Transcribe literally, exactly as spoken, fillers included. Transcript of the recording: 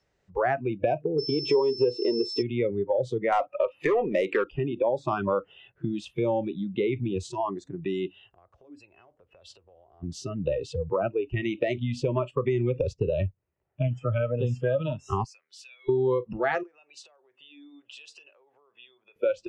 Bradley Bethel. He joins us in the studio. We've also got a filmmaker, Kenny Dalsheimer, whose film You Gave Me a Song is going to be uh, closing out the festival on Sunday. So Bradley, Kenny, thank you so much for being with us today. Thanks for having Thanks us. Thanks for having us. Awesome. So Bradley, let me start with you. Just an overview of the festival.